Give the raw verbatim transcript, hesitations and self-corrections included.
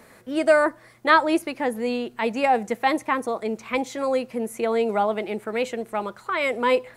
either, not least because the idea of defense counsel intentionally concealing relevant information from a client might